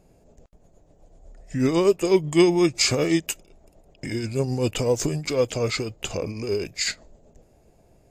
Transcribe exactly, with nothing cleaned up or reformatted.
የጠገበች አይጥ የድመት አፍንጫ ታሸታለች።